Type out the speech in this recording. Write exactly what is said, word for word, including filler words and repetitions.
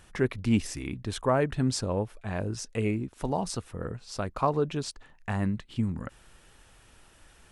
Friedrich Gysi described himself as a philosopher, psychologist, and humorist.